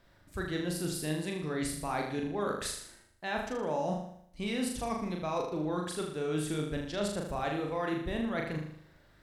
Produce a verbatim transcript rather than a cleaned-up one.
forgiveness of sins and grace by good works. After all, he is talking about the works of those who have been justified, who have already been recon-